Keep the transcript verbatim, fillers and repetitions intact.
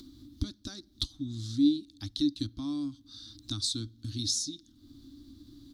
peut-être trouver à quelque part dans ce récit